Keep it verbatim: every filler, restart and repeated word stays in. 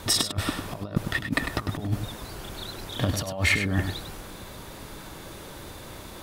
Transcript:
stuff, all that pink, purple, that's all sugar.